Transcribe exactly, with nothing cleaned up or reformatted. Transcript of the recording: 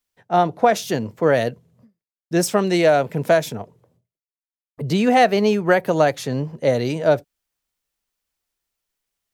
Um, question for Ed. This from the uh, confessional. Do you have any recollection, Eddie, of